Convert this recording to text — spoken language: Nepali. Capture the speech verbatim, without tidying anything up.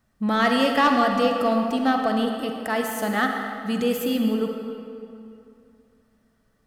मारिएका मध्ये कम्तीमा पनि एक्काइसजना विदेशी मुलुक